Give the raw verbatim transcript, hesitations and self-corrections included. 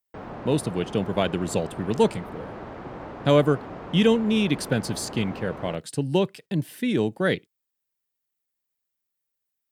most of which don't provide the results we were looking for. However, you don't need expensive skincare products to look and feel great.